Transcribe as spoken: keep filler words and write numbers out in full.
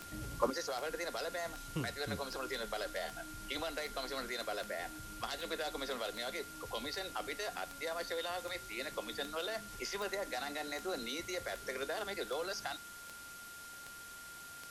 කොමිසම් සභාවලට තියෙන බලපෑම, මැතිවරණ කොමිසම් වල තියෙන බලපෑම, හියුමන් රයිට් කොමිසම් වල තියෙන බලපෑම, මහජන පිටා කොමිසම් වල මේ වගේ කොමිසම් අපිට අත්‍යවශ්‍ය වෙලාවක මේ තියෙන කොමිසම් වල කිසිම දෙයක් ගණන් ගන්න නැතුව නීතිය පැත්තකට දාලා මේක ලෝලස්